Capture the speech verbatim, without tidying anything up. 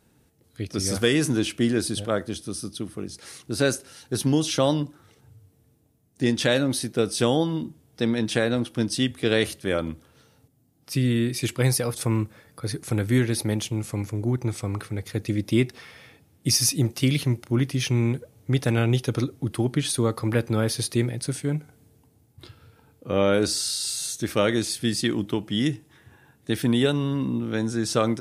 Richtig, das, ja. das Wesen des Spieles ist ja. praktisch, dass der Zufall ist. Das heißt, es muss schon die Entscheidungssituation dem Entscheidungsprinzip gerecht werden. Sie, Sie sprechen sehr oft vom, quasi von der Würde des Menschen, vom, vom Guten, vom, von der Kreativität. Ist es im täglichen politischen Miteinander nicht ein bisschen utopisch, so ein komplett neues System einzuführen? Äh, es, die Frage ist, wie Sie Utopie definieren. Wenn Sie sagen,